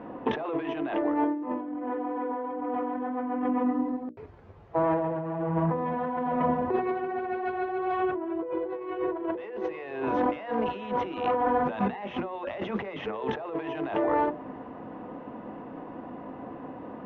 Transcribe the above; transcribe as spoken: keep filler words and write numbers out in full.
Television Network. This is N E T, the National Educational Television Network.